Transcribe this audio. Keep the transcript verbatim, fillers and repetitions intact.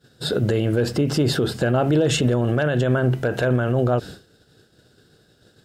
de investiții sustenabile și de un management pe termen lung al